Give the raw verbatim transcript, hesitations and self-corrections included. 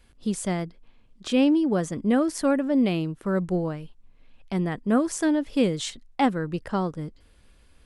he said Jamie wasn't no sort of a name for a boy, and that no son of his should ever be called it.